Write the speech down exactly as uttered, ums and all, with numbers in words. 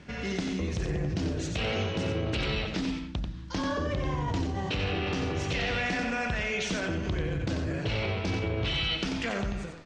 Eased in the street. Oh yeah. Scaring the nation with their guns.